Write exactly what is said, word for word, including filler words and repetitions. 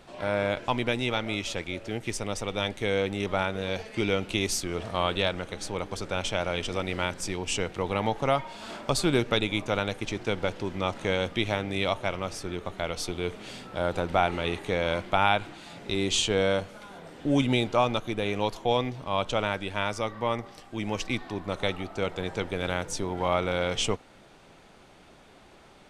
amiben nyilván mi is segítünk, hiszen a szállodánk nyilván külön készül a gyermekek szórakoztatására és az animációs programokra. A szülők pedig így talán egy kicsit többet tudnak pihenni, akár a nagyszülők, akár a szülők, tehát bármelyik pár. És úgy, mint annak idején otthon, a családi házakban, úgy most itt tudnak együtt történni több generációval sok